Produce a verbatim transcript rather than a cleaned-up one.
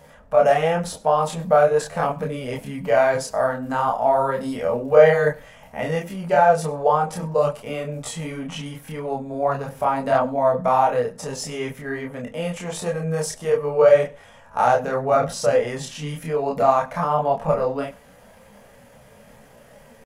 but I am sponsored by this company if you guys are not already aware. And if you guys want to look into G Fuel more to find out more about it, to see if you're even interested in this giveaway, uh, their website is G fuel dot com. I'll put a link